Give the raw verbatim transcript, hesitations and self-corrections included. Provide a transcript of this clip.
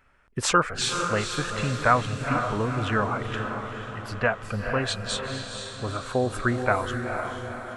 Its surface lay fifteen thousand feet below the zero height. Its depth in places was a full three thousand.